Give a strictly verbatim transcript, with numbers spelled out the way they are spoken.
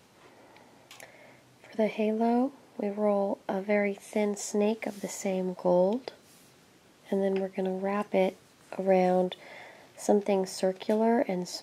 For the halo, we roll a very thin snake of the same gold, and then we're going to wrap it around something circular and